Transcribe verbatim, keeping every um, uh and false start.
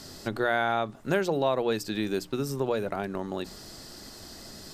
I'm gonna grab, and there's a lot of ways to do this, but this is the way that I normally